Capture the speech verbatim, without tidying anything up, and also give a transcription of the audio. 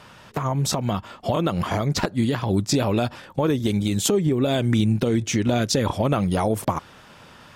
擔心啊，可能響七月一號之後咧，我哋仍然需要咧面對住咧，即係可能有白